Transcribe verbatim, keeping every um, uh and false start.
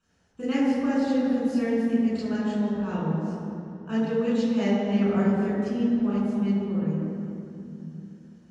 The next question concerns the intellectual powers, under which head there are thirteen points of inquiry.